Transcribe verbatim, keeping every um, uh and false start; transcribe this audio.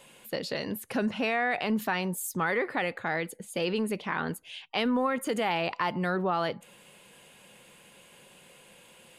decisions. Compare and find smarter credit cards, savings accounts, and more today at NerdWallet.